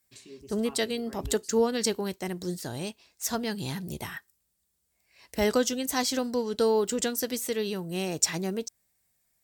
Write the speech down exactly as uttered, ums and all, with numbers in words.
독립적인 법적 조언을 제공했다는 문서에 서명해야 합니다. 별거 중인 사실혼 부부도 조정 서비스를 이용해 자녀 및